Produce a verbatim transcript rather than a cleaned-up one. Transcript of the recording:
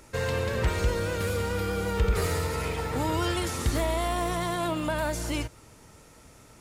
Ulisema si